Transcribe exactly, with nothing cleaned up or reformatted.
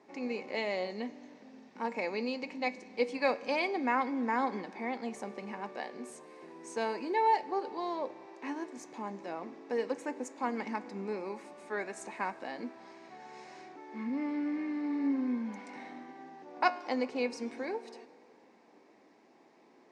The inn. Okay, we need to connect. If you go in mountain, mountain, apparently something happens. So, you know what? We'll, we'll, I love this pond though, but it looks like this pond might have to move for this to happen. Mm. Oh, and the cave's improved.